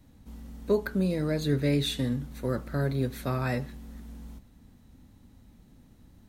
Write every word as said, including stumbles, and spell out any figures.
Book me a reservation for a party of five